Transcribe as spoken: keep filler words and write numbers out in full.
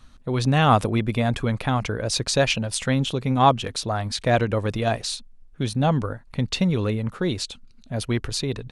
It was now that we began to encounter a succession of strange-looking objects lying scattered over the ice, whose number continually increased as we proceeded.